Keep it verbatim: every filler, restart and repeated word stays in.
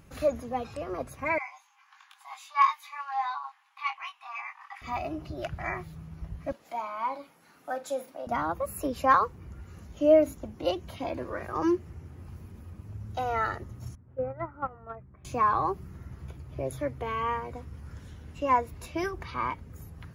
Kids' bedroom, it's hers. So she has her little pet right there, a pet in here. Her bed, which is made out of a seashell. Here's the big kid room. And here's a homework shell. Here's her bed. She has two pets.